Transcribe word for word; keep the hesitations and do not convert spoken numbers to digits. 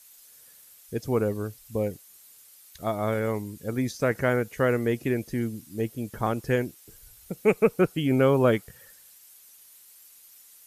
it's whatever. But I, I um at least I kind of try to make it into making content. You know, like